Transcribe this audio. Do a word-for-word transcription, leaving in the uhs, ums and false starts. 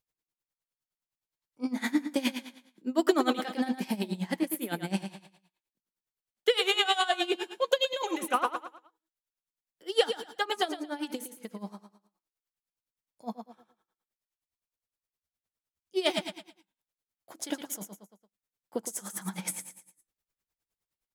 なんて、僕の飲みかけなんて嫌ですよね。で、いや、本当に飲むんですか？いや、ダメじゃないですけど。あ、いえ、こちらこそごちそうさまです。